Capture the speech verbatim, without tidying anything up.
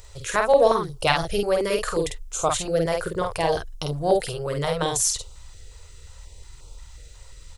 They travelled on, galloping when they could, trotting when they could not gallop, and walking when they must.